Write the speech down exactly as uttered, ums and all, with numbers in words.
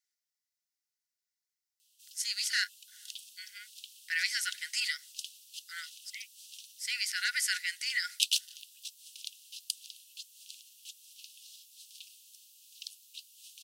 Sí, Visa. Uh-huh. Pero Visa es argentino, ¿o no? Sí. Sí, Bizarrap es argentino.